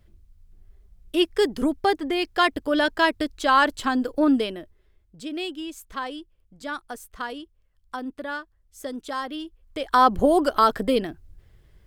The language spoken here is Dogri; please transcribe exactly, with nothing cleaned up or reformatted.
इक ध्रुपद दे घट्ट कोला घट्ट चार छंद होंदे न, जि'नें गी स्थाई जां अस्थाई, अंतरा, संचारी ते आभोग आखदे न।